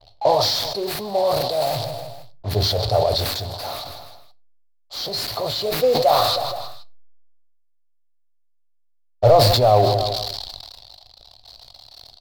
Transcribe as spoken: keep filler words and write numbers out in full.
Oż ty w mordę, wyszeptała dziewczynka. Wszystko się wyda. Rozdział